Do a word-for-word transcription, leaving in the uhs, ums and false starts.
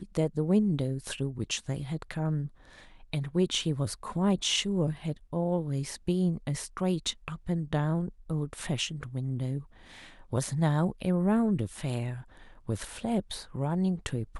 that the window through which they had come, and which he was quite sure had always been a straight up-and-down old-fashioned window, was now a round affair, with flaps running to a